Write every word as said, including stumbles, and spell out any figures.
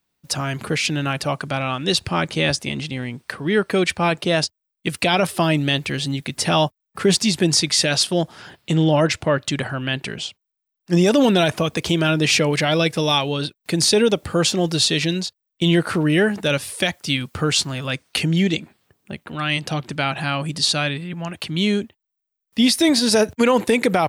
time. Christian and I talk about it on this podcast, the Engineering Career Coach podcast. You've got to find mentors, and you could tell Christy's been successful in large part due to her mentors. And the other one that I thought that came out of this show, which I liked a lot, was consider the personal decisions in your career that affect you personally, like commuting. Like Ryan talked about how he decided he didn't want to commute. These things is that we don't think about